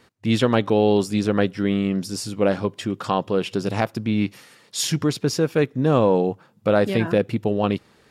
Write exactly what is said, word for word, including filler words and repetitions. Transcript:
these are my goals, these are my dreams, this is what I hope to accomplish. Does it have to be super specific? No, but I yeah. think that people want to